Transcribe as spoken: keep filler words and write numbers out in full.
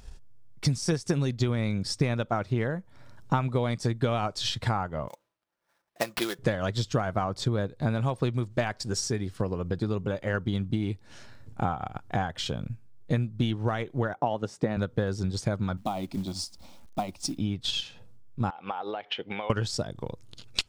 consistently doing stand-up out here, I'm going to go out to Chicago and do it there. Like, just drive out to it, and then hopefully move back to the city for a little bit, do a little bit of Airbnb uh, action, and be right where all the stand-up is, and just have my bike and just bike to each, my, my electric motorcycle.